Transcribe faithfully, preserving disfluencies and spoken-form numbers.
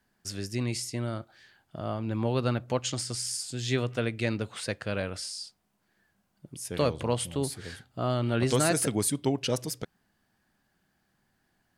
звезди, наистина а, не мога да не почна с живата легенда Хосе Карерас. Сериозно, той е просто... А, нали, а той знаете... се е съгласил, той участва в спектакъл.